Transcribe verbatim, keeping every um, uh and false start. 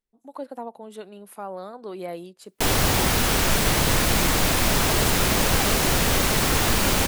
Uma coisa que eu estava com o Juninho falando, e aí, tipo